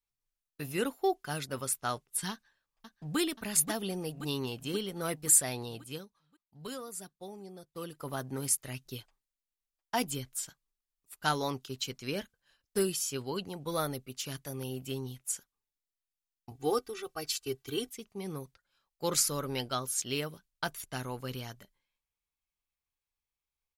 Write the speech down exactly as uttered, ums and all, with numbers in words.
Вверху каждого столбца были проставлены дни недели, но описание дел было заполнено только в одной строке. «Одеться». В колонке «Четверг», то есть сегодня, была напечатана единица. Вот уже почти тридцать минут курсор мигал слева от второго ряда.